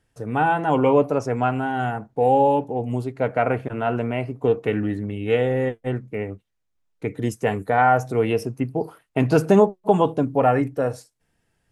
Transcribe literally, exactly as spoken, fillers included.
semana, o luego otra semana pop o música acá regional de México, que Luis Miguel, que, que Cristian Castro y ese tipo. Entonces tengo como temporaditas.